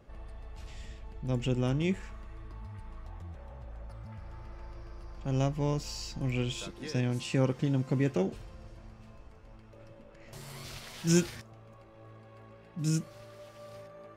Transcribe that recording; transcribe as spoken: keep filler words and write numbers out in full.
Dobrze dla nich. Lavos, możesz tak zająć się orkliną kobietą. Bzz. Bzz.